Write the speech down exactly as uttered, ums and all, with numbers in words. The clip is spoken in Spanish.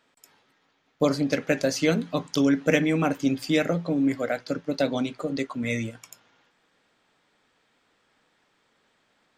Por su interpretación obtuvo el Premio Martín Fierro como mejor actor protagónico de comedia.